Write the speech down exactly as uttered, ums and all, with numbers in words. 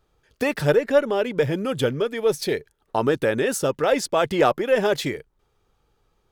તે ખરેખર મારી બહેનનો જન્મદિવસ છે. અમે તેને સરપ્રાઈઝ પાર્ટી આપી રહ્યાં છીએ.